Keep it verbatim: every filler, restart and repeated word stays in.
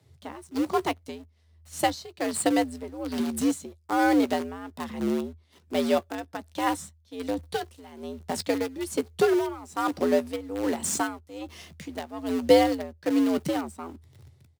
vous me contactez. Sachez que le Sommet du vélo, je l'ai dit, c'est un événement par année, mais il y a un podcast qui est là toute l'année, parce que le but, c'est tout le monde ensemble pour le vélo, la santé, puis d'avoir une belle communauté ensemble.